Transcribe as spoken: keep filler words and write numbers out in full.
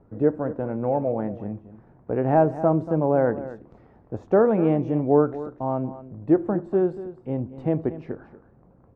different than a normal engine, but it has some similarities. The Stirling engine works on differences in temperature.